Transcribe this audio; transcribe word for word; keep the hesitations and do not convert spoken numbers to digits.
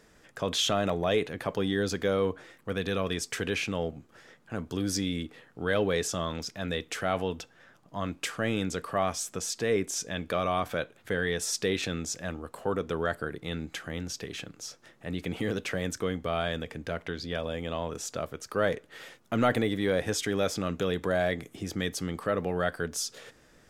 called Shine a Light a couple of years ago, where they did all these traditional kind of bluesy railway songs, and they traveled on trains across the states and got off at various stations and recorded the record in train stations. And you can hear the trains going by and the conductors yelling and all this stuff. It's great. I'm not going to give you a history lesson on Billy Bragg. He's made some incredible records.